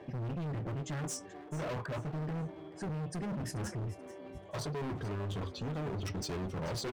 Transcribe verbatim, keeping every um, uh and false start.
in der Body Charts oder auch Körperbildung sowie zu den Hilfsmuskeln. Außerdem können wir uns noch Tiere unter speziellen Voraussetzungen